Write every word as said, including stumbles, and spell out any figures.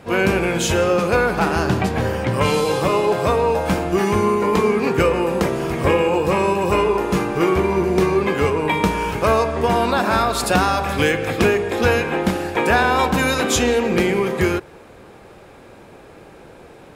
When sugar high, ho, ho, ho, who wouldn't go? Ho, ho, ho, who wouldn't go? Up on the housetop, click, click, click, down through the chimney with good.